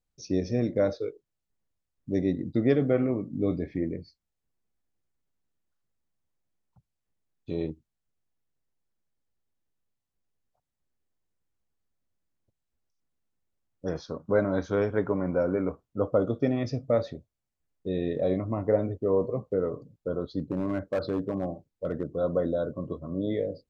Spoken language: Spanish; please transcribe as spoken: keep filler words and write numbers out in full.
Si ese es el caso, de que tú quieres ver lo- los desfiles, que eso, bueno, eso es recomendable. Los, los palcos tienen ese espacio. Eh, hay unos más grandes que otros, pero, pero sí tienen un espacio ahí como para que puedas bailar con tus amigas